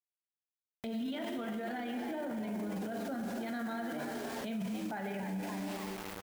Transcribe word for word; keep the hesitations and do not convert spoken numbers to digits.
Elías volvió a la isla donde encontró a su anciana madre en Palermo.